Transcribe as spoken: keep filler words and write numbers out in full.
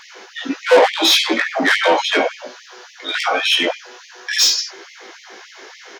Une porte sur une longueur environ la région est.